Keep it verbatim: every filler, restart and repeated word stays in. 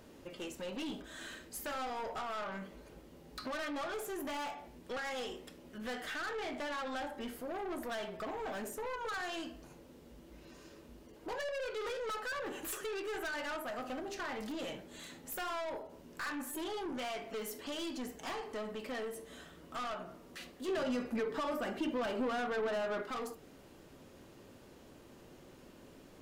the case may be. So um, what I noticed is that like the comment that I left before was like gone. So I'm like, well, maybe they deleted my comments because like I was like, okay, let me try it again. So I'm seeing that this page is active because um, you know, your your post, like people like whoever whatever post